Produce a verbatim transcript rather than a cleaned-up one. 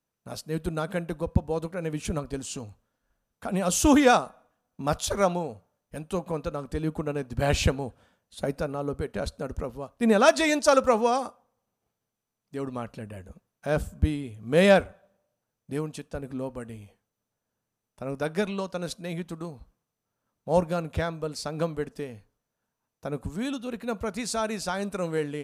నా స్నేహితుడు నాకంటే గొప్ప బోధకుడు అనే విషయం నాకు తెలుసు. కానీ అసూయ, మత్సరము, ఎంతో కొంత నాకు తెలియకుండానే ద్వేషము సైతాన్ నాలో పెట్టేస్తున్నాడు ప్రభువా. దీన్ని ఎలా జయించాలి ప్రభువా? దేవుడు మాట్లాడాడు. ఎఫ్బి మేయర్ దేవుని చిత్తానికి లోబడి తనకు దగ్గరలో తన స్నేహితుడు మోర్గాన్ క్యాంబెల్ సంఘం పెడితే తనకు వీలు దొరికిన ప్రతిసారి సాయంత్రం వెళ్ళి